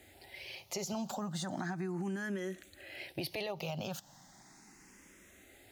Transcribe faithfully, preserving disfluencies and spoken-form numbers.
Til sådan nogle produktioner har vi jo hundrede med. Vi spiller jo gerne efter